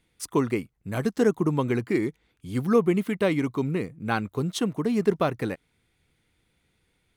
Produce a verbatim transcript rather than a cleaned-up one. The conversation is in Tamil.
கொள்கை நடுத்தர குடும்பங்களுக்கு இவ்ளோ பெனிஃபிட்டா இருக்கும்னு நான் கொஞ்சம் கூட எதிர்பார்க்கல.